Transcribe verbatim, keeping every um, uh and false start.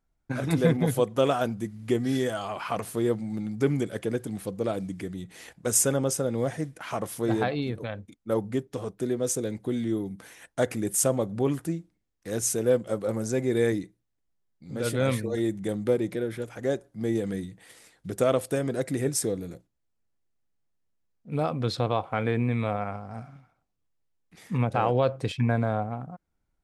أكلة المفضلة عند الجميع حرفيا، من ضمن الأكلات المفضلة عند الجميع. بس أنا مثلا واحد ده حرفيا حقيقي لو فعلا. لو جيت تحط لي مثلا كل يوم أكلة سمك بلطي، يا سلام، أبقى مزاجي رايق، ده ماشي مع جامد. شوية جمبري كده وشوية حاجات مية مية. بتعرف تعمل أكل هيلسي ولا لأ؟ لا بصراحة، لأني ما ما تعودتش إن أنا